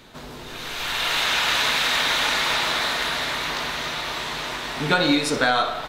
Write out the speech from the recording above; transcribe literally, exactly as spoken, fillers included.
I'm going to use about